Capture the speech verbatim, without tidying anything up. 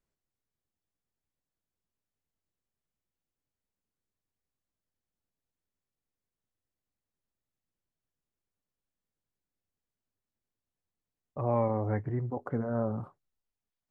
اه، ذا جرين بوك ده